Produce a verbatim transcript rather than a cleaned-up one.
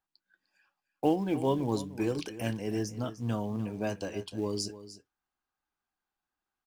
Only one was built and it is not known whether it was